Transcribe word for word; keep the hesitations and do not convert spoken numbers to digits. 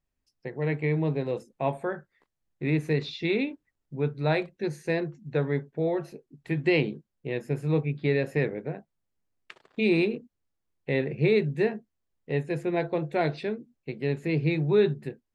¿Se acuerdan que vimos de los offer? Y dice, she would like to send the reports today. Y eso es lo que quiere hacer, ¿verdad? He, el he'd, esta es una contraction que quiere decir he would.